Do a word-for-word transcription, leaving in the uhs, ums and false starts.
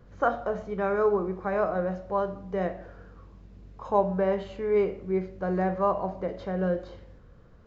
such a scenario would require a response that commensurate with the level of that challenge